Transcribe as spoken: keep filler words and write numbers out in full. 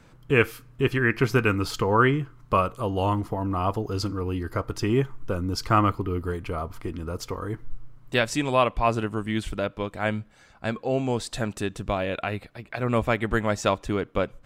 If if you're interested in the story, but a long-form novel isn't really your cup of tea, then this comic will do a great job of getting you that story. Yeah, I've seen a lot of positive reviews for that book. I'm I'm almost tempted to buy it. I I, I don't know if I could bring myself to it, but